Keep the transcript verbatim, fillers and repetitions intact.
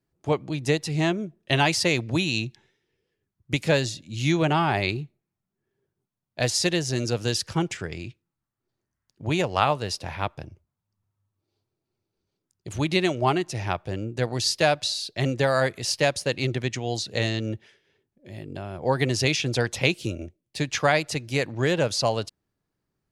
what we did to him? And I say we because you and I, as citizens of this country, we allow this to happen. If we didn't want it to happen, there were steps, and there are steps that individuals and, and uh, organizations are taking to try to get rid of solitary.